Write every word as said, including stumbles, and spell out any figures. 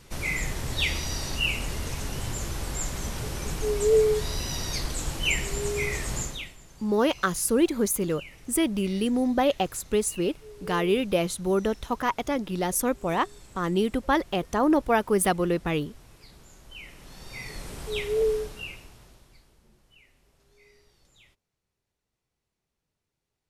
মই আচৰিত হৈছিলো যে দিল্লী মুম্বাই এক্সপ্ৰেছৱে'ত গাড়ীৰ ডেশ্ববৰ্ডত থকা এটা গিলাচৰ পৰা পানীৰ টোপাল এটাও নপৰাকৈ যাবলৈ পাৰি।